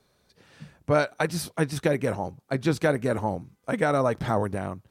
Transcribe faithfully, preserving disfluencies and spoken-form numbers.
But I just I just got to get home. I just got to get home. I got to like power down.